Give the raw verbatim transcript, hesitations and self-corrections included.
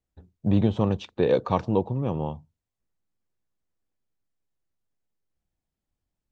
Bir gün sonra çıktı. E, kartında okunmuyor mu o?